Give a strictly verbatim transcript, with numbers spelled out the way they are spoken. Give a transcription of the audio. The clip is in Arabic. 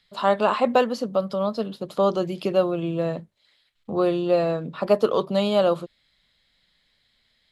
اتحرك، لا احب البس البنطلونات الفضفاضه دي كده، وال والحاجات القطنيه لو في